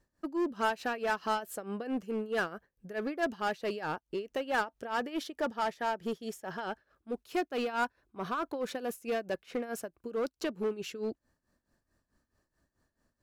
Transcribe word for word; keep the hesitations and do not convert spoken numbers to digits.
तेलुगुभाषायाः सम्बन्धिन्या द्रविडभाषया एतया प्रादेशिकभाषाभिः सह मुख्यतया महाकोशलस्य दक्षिण सत्पुरोच्चभूमिषु